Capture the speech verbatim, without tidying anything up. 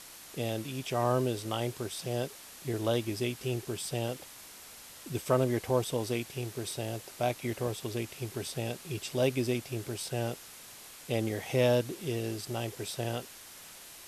and each arm is nine percent, your leg is eighteen percent, the front of your torso is eighteen percent, the back of your torso is eighteen percent, each leg is eighteen percent, and your head is nine percent.